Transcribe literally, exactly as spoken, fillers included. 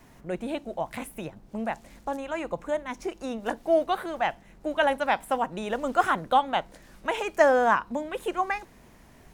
โดยที่ให้กูออกแค่เสียงมึงแบบตอนนี้เราอยู่กับเพื่อนนะชื่ออิงแล้วกูก็คือแบบกูกำลังจะแบบสวัสดีแล้วมึงก็หันกล้องแบบไม่ให้เจออ่ะมึงไม่คิดว่าแม่ง